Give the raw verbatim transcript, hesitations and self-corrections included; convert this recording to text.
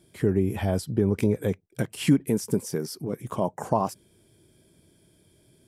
Security has been looking at acute instances, what you call cross